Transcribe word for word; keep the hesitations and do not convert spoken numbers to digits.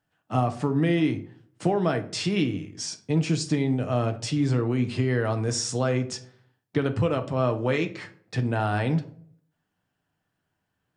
Uh, for me, for my teas, interesting uh, teaser week here on this slate. Going to put up uh, Wake to nine.